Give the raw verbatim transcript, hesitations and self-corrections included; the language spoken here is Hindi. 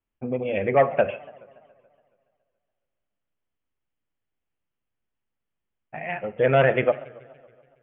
भी नहीं है, हेलीकॉप्टर। एरोप्लेन और हेलीकॉप्टर।